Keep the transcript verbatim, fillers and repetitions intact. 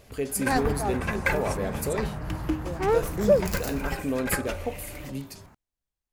Präzisionslenken Powerwerkzeug. Das Buch wiegt ein achtundneunziger Kopf, wiegt